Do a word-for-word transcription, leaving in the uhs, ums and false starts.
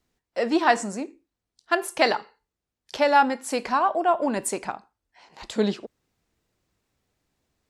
Äh, wie heißen Sie? Hans Keller. Keller mit C K oder ohne C K? Natürlich ohne.